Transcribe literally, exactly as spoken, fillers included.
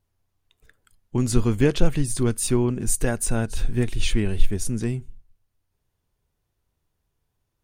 Unsere wirtschaftliche Situation ist derzeit wirklich schwierig, wissen Sie.